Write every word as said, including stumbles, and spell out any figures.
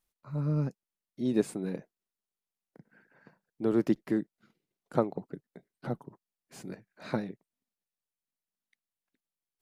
ああ、いいですね。ノルディック韓国、韓国ですね。はい。